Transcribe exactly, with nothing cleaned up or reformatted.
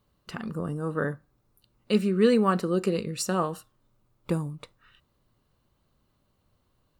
Time going over. If you really want to look at it yourself, don't.